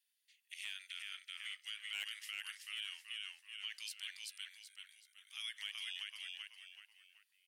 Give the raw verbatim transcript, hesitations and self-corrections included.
And, uh, and uh, we went back and forth, you know, you know, Michael's been, Michael's been, I like Michael, I like Michael, Michael, Michael.